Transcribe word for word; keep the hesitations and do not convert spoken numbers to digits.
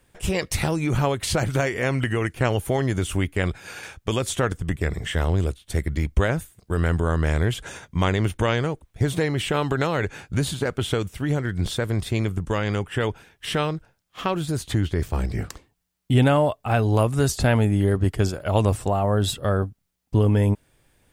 Can't tell you how excited I am to go to California this weekend, but let's start at the beginning, shall we? Let's take a deep breath, remember our manners. My name is Brian Oak. His name is Sean Bernard. This is episode three hundred seventeen of the Brian Oak Show. Sean, how does this Tuesday find you? You know, I love this time of the year because all the flowers are blooming.